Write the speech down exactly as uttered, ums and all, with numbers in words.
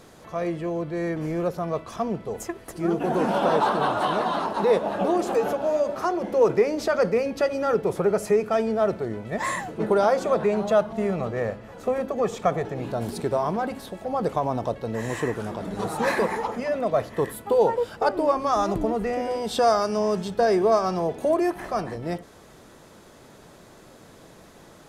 会場で三浦さんが噛むということをお伝えしてるんですね。で、どうしてそこを噛むと電車が電車になるとそれが正解になるというね、これ相性が電車っていうので、そういうところを仕掛けてみたんですけど、あまりそこまで噛まなかったんで面白くなかったですねというのが一つと、あとはまああのこの電車の自体はあの交流区間でね